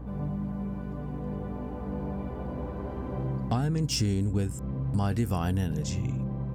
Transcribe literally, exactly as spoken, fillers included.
I am in tune with my divine energy.